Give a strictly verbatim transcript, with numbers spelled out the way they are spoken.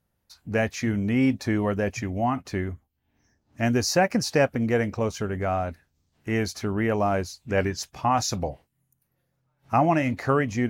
that you need to or that you want to. And the second step in getting closer to God is to realize that it's possible. I want to encourage you